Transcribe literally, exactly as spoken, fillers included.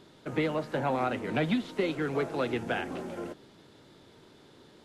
Bail us the hell out of here. Now you stay here and wait till I get back.